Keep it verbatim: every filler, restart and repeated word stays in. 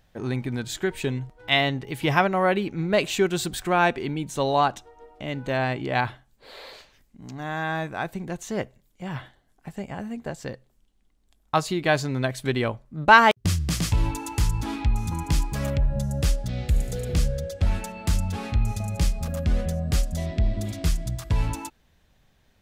link in the description. And if you haven't already, make sure to subscribe. It means a lot. And uh, yeah, uh, I think that's it. Yeah, I think I think that's it. I'll see you guys in the next video. Bye.